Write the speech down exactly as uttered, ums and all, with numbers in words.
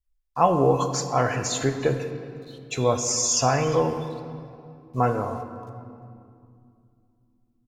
All works are restricted to a single manual.